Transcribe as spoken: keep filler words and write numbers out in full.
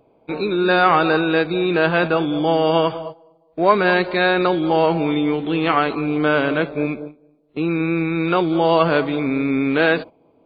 إلا على الذين هدى الله وما كان الله ليضيع إيمانكم إن الله بالناس